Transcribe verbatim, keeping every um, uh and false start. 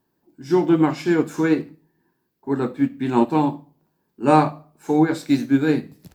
Jour de marché au de fouet, qu'on l'a pu depuis longtemps, là, faut voir ce qui se buvait.